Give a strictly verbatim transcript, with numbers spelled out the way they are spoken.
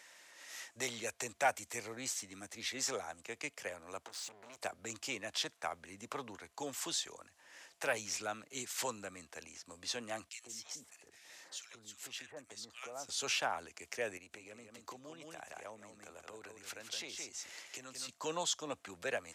degli attentati terroristi di matrice islamica che creano la possibilità, benché inaccettabile, di produrre confusione tra Islam e fondamentalismo. Bisogna anche insistere sull'insufficiente mescolanza sociale che crea dei ripiegamenti comunitari e aumenta la paura dei francesi che non si conoscono più veramente